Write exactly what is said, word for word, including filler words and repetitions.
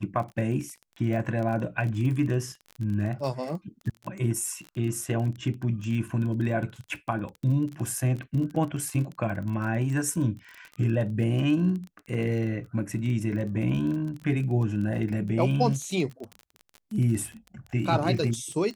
de papéis que é atrelado a dívidas, né? Aham. Esse, esse é um tipo de fundo imobiliário que te paga um por cento, um vírgula cinco, cara, mas assim, ele é bem, é, como é que se diz? Ele é bem perigoso, né? Ele é É bem, um ponto cinco. isso, e te- e Caralho, ele dá tem, dezoito